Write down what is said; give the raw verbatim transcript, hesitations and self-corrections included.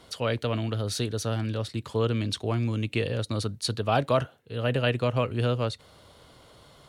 tror jeg ikke, der var nogen, der havde set, og så han også lige krydret det med en scoring mod Nigeria og sådan noget, så, så det var et godt, et rigtig, rigtig godt hold, vi havde faktisk.